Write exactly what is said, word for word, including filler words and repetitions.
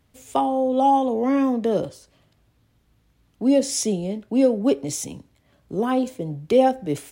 fall all around us. We are seeing, we are witnessing life and death before